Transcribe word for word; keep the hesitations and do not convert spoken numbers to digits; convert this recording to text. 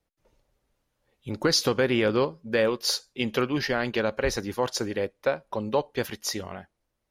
In questo periodo Deutz introduce anche la presa di forza diretta con doppia frizione.